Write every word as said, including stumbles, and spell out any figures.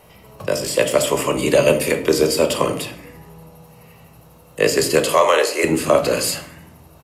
Das ist etwas, wovon jeder Rennpferdbesitzer träumt. Es ist der Traum eines jeden Vaters.